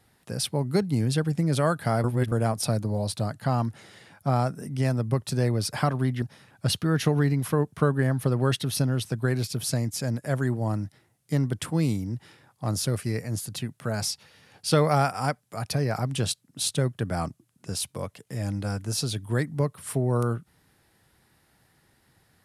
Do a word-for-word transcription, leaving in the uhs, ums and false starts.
this? Well, good news. Everything is archived at outside the walls dot com. Uh, again, the book today was How to Read Your, a spiritual reading fro- program for the worst of sinners, the greatest of saints, and everyone in between, on Sophia Institute Press. So uh, I, I tell you, I'm just stoked about this book, and uh, this is a great book for